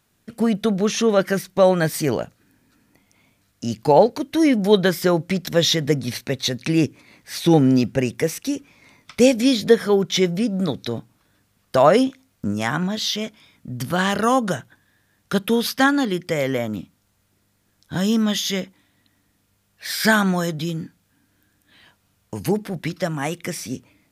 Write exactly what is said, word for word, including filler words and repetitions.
които бушуваха с пълна сила. И колкото и Буда се опитваше да ги впечатли с умни приказки, те виждаха очевидното. Той нямаше два рога, като останалите елени, а имаше само един. Ву попита майка си